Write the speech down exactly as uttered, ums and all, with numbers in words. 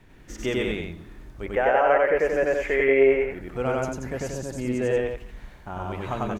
Thanksgiving. We got out our Christmas tree, we put on some Christmas music, um, we hung